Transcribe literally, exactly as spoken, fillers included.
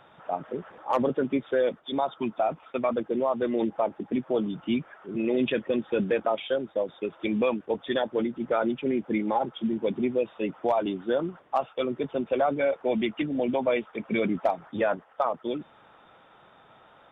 Am vrut întâi să fim ascultați, să vadă că nu avem un partid politic, nu încercăm să detașăm sau să schimbăm opțiunea politică a niciunui primar, ci dimpotrivă să-i coalizăm, astfel încât să înțeleagă că obiectivul Moldova este prioritar, iar statul